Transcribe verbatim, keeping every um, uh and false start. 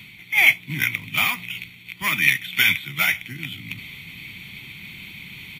No doubt. For the expensive actors and